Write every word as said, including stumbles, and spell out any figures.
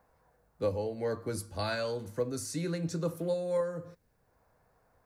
The homework was piled from the ceiling to the floor.